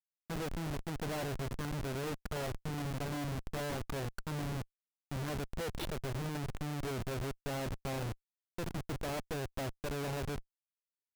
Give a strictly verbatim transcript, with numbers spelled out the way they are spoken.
Another thing to think about is the sound of rainfall coming down the fog or coming and how the pitch of the human fingers as it drives by. Listen to the opera effect that it has its